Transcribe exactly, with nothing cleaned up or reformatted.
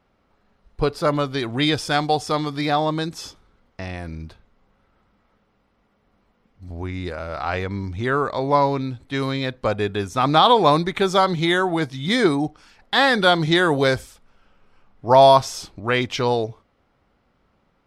put some of the, reassemble some of the elements, and we, uh, I am here alone doing it, but it is, I'm not alone because I'm here with you, and I'm here with Ross, Rachel,